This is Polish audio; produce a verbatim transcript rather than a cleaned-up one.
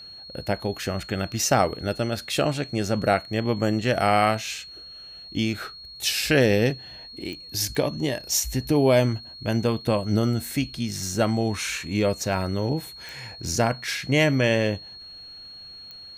taką książkę napisały. Natomiast książek nie zabraknie, bo będzie aż ich trzy i zgodnie z tytułem będą to non-fiki zza mórz i oceanów. Zaczniemy